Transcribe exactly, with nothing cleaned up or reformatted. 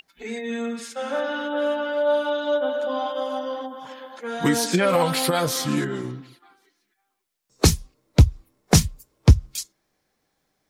We still don't trust you.